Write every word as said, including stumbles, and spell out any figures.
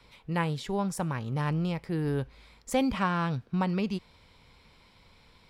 ในช่วงสมัยนั้นเนี่ยคือเส้นทางมันไม่ดี